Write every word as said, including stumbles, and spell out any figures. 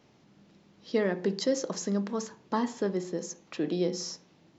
Here are pictures of Singapore's bus services through the years.